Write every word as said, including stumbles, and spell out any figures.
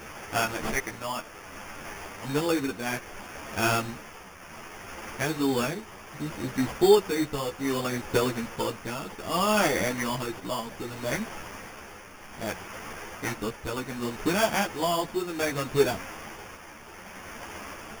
um, that second night. I'm going to leave it at that. Um, as always, this is the Sports Ethos New Orleans Pelicans podcast. I am your host, Lyle Slithenbank, at Ethos Pelicans on Twitter, at Lyle Slithenbank on Twitter.